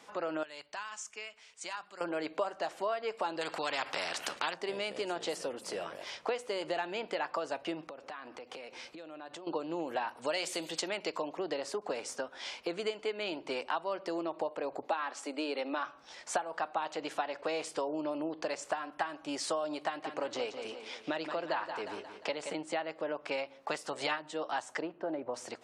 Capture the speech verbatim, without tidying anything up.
aprono le tasche, si aprono i portafogli quando il cuore è aperto, altrimenti non c'è soluzione. Questa è veramente la cosa più importante, che io non aggiungo nulla, vorrei semplicemente concludere su questo. Evidentemente a volte uno può preoccuparsi, dire ma sarò capace di fare questo, uno nutre tanti sogni, tanti, tanti progetti, progetti, ma ricordatevi ma ricordatevi che l'essenziale è quello che questo viaggio ha scritto nei vostri